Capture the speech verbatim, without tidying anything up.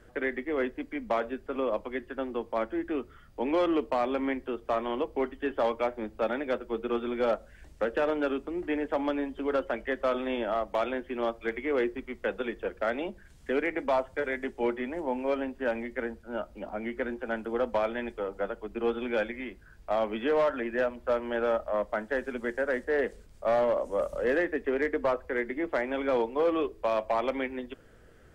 రెడ్డికి వైసీపీ బాధ్యతలు అప్పగించడంతో పాటు ఇటు ఒంగోలు పార్లమెంటు స్థానంలో పోటీ చేసే అవకాశం ఇస్తారని గత కొద్ది రోజులుగా ప్రచారం జరుగుతుంది. దీనికి సంబంధించి కూడా సంకేతాలని బాలినేని శ్రీనివాస్ రెడ్డికి వైసీపీ పెద్దలు ఇచ్చారు. కానీ చెవిరెడ్డి భాస్కర్ రెడ్డి పోటీని ఒంగోలు నుంచి అంగీకరించిన అంగీకరించినట్టు కూడా బాలినేని గత కొద్ది రోజులుగా అలిగి ఆ విజయవాడలో ఇదే అంశం మీద పంచాయతీలు పెట్టారు. అయితే ఏదైతే చెవిరెడ్డి భాస్కర్ రెడ్డికి ఫైనల్ గా ఒంగోలు పార్లమెంట్ నుంచి